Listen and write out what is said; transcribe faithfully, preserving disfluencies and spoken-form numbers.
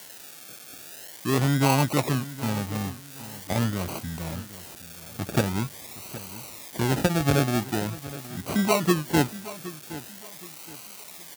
이 행동은 조금 어, 좀 아닌 것 같습니다. 갑자기 제가 선물 전해드릴게요. 친구한테 직접